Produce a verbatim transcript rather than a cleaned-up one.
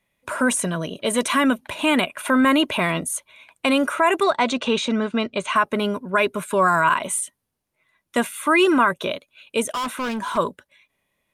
Personally is a time of panic for many parents. An incredible education movement is happening right before our eyes. The free market is offering hope